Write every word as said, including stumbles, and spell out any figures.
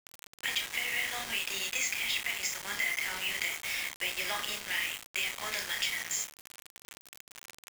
Actually, very long already. This cashback is the one that I tell you that when you log in, right, they have all the merchants.